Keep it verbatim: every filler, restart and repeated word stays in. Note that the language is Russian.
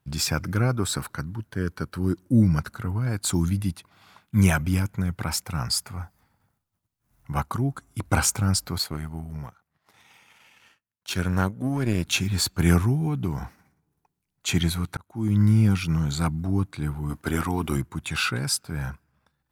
пятьдесят градусов, как будто это твой ум открывается увидеть необъятное пространство вокруг и пространство своего ума. Черногория через природу, через вот такую нежную, заботливую природу и путешествие